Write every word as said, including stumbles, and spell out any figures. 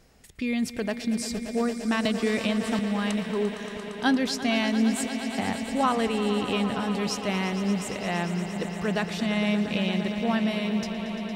Experienced production support manager and someone who understands uh, quality and understands um, the production and deployment